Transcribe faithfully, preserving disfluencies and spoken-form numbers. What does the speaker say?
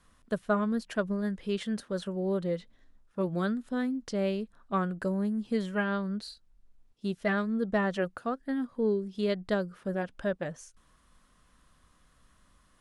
The farmer's trouble and patience was rewarded, for one fine day, on going his rounds, he found the badger caught in a hole he had dug for that purpose.